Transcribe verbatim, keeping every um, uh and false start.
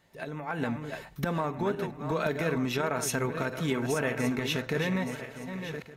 المعلم دما گوت گو اگر مجارا سروکاتی وره گنگشکرن